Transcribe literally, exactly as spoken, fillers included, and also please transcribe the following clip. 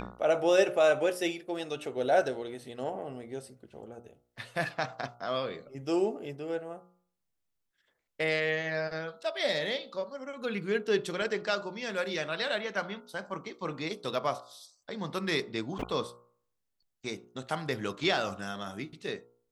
Para poder, para poder seguir comiendo chocolate, porque si no, me quedo sin chocolate. Obvio. ¿Y tú? ¿Y tú, hermano? Eh, también, ¿eh? Comer brócoli cubierto de chocolate en cada comida lo haría. En realidad lo haría también, ¿sabes por qué? Porque esto, capaz, hay un montón de, de gustos que no están desbloqueados nada más, ¿viste?